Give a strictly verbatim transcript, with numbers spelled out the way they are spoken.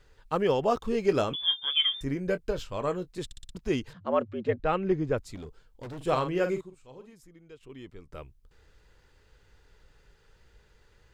আমি অবাক হয়ে গেলাম সিলিন্ডারটা সরানোর চেষ্টা করতেই আমার পেটে টান লেগে যাচ্ছিল, অথচ আমি আগে খুব সহজেই সিলিন্ডার সরিয়ে ফেলতাম।